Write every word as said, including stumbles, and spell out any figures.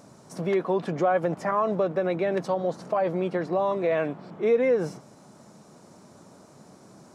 vehicle to drive in town, but then again, it's almost five meters long, and it is